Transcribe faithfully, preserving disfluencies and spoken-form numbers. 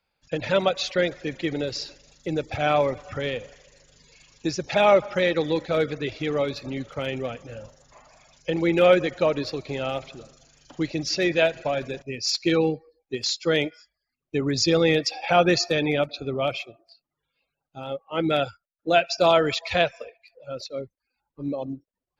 and how much strength they've given us in the power of prayer. There's the power of prayer to look over the heroes in Ukraine right now. And we know that God is looking after them. We can see that by the, their skill, their strength, their resilience, how they're standing up to the Russians. Uh, I'm a lapsed Irish Catholic, uh, so I'm, I'm